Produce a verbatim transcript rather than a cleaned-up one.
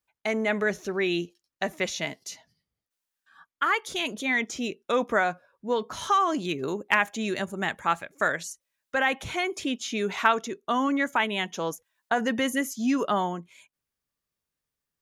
And number three, efficient. I can't guarantee Oprah will call you after you implement Profit First, but I can teach you how to own your financials of the business you own